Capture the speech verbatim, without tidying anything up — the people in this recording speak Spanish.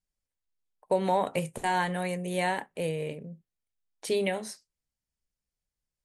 cómo están hoy en día eh, chinos